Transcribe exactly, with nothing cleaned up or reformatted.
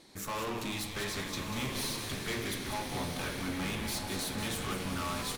Follow these basic techniques, the biggest problem that remains is misrecognized